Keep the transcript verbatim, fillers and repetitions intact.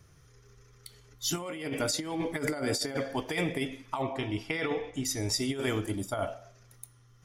Su orientación es la de ser potente aunque ligero y sencillo de utilizar.